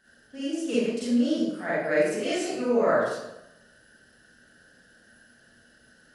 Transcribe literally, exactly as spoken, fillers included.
Please give it to me, cried Grace. It isn't yours.